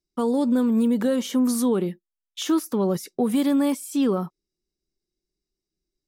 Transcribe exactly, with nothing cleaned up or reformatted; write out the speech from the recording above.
В холодном, немигающем взоре чувствовалась уверенная сила.